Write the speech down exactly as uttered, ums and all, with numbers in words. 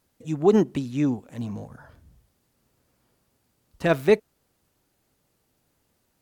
you wouldn't be you anymore. To have victory